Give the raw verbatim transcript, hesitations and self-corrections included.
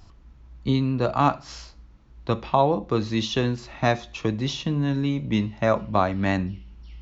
In the arts, the power positions have traditionally been held by men.